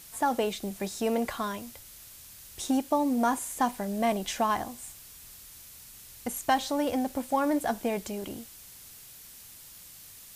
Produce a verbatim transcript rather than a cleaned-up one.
salvation for humankind, people must suffer many trials, especially in the performance of their duty.